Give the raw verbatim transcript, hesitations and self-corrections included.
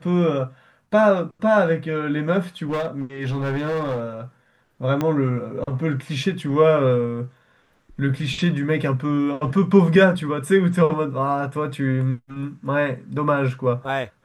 peu, euh, pas, pas avec euh, les meufs, tu vois, mais j'en avais un, euh, vraiment le, un peu le cliché, tu vois, euh, le cliché du mec un peu, un peu pauvre gars, tu vois, tu sais, où t'es en mode, ah, toi, tu, mm, ouais, dommage, quoi. Ouais.